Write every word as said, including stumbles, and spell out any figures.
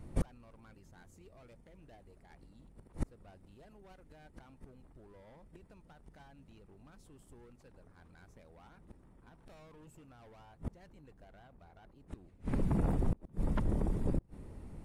dilakukan normalisasi oleh Pemda D K I, sebagian warga kampung Pulo ditempatkan di rumah susun sederhana sewa atau Rusunawa Jatinegara Barat itu.